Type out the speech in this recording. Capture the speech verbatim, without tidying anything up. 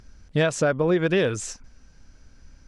Yes, I believe it is.